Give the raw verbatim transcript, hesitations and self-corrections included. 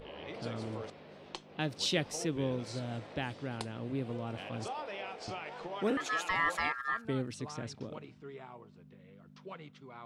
Um, I have checked Sybil's uh, background out. We have a lot of fun. What is your favorite success quote? twenty-three hours a day or twenty-two hours.